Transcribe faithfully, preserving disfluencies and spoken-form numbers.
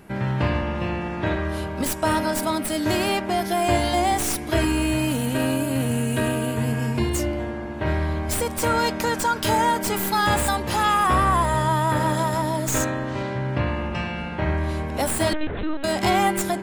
Mes paroles vont te libérer l'esprit. Si tu écoutes ton cœur, tu feras en passe. Vers celle qui peut être